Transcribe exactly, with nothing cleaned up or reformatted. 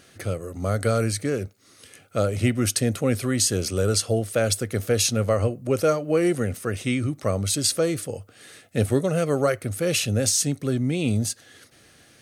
cover. My God is good. Uh, Hebrews ten twenty-three says, let us hold fast the confession of our hope without wavering, for he who promised is faithful. And if we're going to have a right confession, that simply means